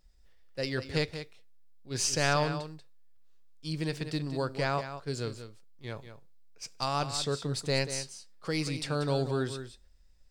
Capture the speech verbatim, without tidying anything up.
that your that pick, pick was sound, sound, even if even it didn't, it didn't work, work out because of, of you know, you know odd, odd circumstance, circumstance, crazy, crazy turnovers, turnovers